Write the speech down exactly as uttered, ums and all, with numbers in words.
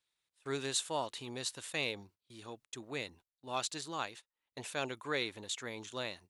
Through this fault, he missed the fame he hoped to win, lost his life, and found a grave in a strange land.